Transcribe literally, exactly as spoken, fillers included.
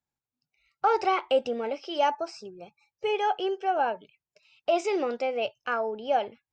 Otra etimología posible, pero improbable, es el monte de Auriol,